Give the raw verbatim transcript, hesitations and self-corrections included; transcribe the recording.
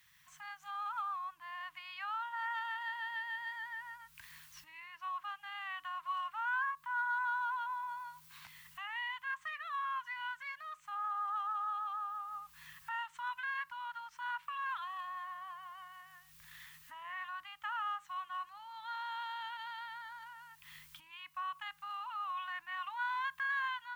Saison de violettes, si on venait d'avoir vingt ans, et de ses grands yeux innocents, elle semblait tout douce fleurette. Elle dit à son amoureux, qui partait pour les mers lointaines,